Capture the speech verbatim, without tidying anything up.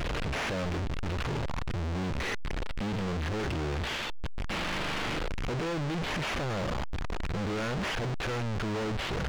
sounded beautiful, unique, even virtuous. A girl meets the style, and glance had turned towards her.